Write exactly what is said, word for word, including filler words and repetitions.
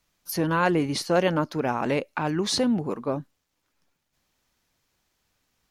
Nazionale di Storia Naturale a Lussemburgo.